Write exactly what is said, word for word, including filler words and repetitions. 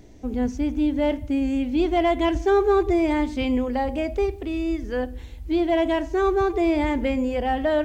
On vient se divertir, vive les garçons vendéens, chez nous la gaieté prise. Vive les garçons vendéens, bénir à leur